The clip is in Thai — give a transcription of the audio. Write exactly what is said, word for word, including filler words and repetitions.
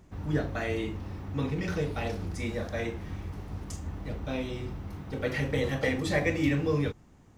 กูอยากไปเมืองที่ไม่เคยไปของจีนอยากไปอยากไปอยากไปไทเปไทเปผู้ชายก็ดีนะมึงอยาก